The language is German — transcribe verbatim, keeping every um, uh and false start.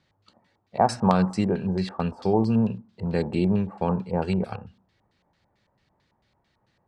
Erstmals siedelten sich Franzosen in der Gegend von Erie an.